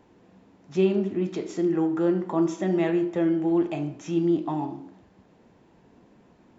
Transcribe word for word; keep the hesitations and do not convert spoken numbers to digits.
James Richardson Logan Constance Mary Turnbull and Jimmy Ong